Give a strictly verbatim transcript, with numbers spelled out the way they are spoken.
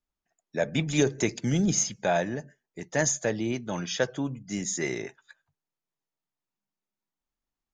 La bibliothèque municipale est installée dans le château du Désert.